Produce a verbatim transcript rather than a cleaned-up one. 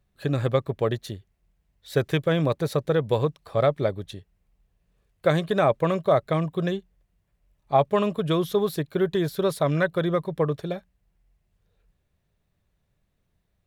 ସମ୍ମୁଖୀନ ହେବାକୁ ପଡ଼ିଚି, ସେଥିପାଇଁ ମତେ ସତରେ ବହୁତ ଖରାପ ଲାଗୁଚି, କାହିଁକିନା ଆପଣଙ୍କ ଆକାଉଣ୍ଟକୁ ନେଇ ଆପଣଙ୍କୁ ଯୋଉ ସବୁ ସିକ୍ୟୁରିଟି ଇସ୍ୟୁର ସାମ୍ନା କରିବାକୁ ପଡ଼ୁଥିଲା ।